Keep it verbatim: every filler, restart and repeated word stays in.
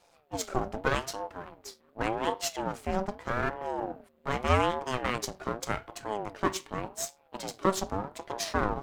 is called the biting point. When reached, you will feel the car move. By varying the amount of contact between the clutch plates, it is possible to control